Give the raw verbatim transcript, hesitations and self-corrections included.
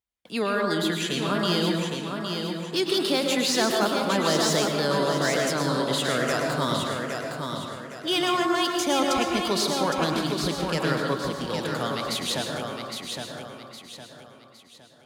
You're a loser, shame on you. Shame on you. You can catch yourself up at my website, though, over at Zombo Destroyer dot com. You know, I might tell technical support Monday to put together a book with the old comics or something.